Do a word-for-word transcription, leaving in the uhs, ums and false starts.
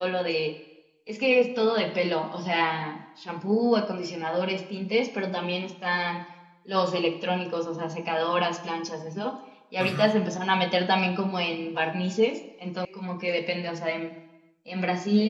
lo de, es que es todo de pelo, o sea, shampoo, acondicionadores, tintes, pero también están los electrónicos, o sea, secadoras, planchas, eso. Y ahorita se Ajá. empezaron a meter también como en barnices, entonces como que depende, o sea, en, en Brasil